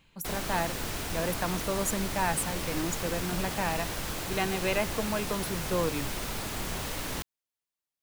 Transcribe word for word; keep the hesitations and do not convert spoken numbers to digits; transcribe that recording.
tratar, y ahora estamos todos en casa y tenemos que vernos la cara, y la nevera es como el consultorio.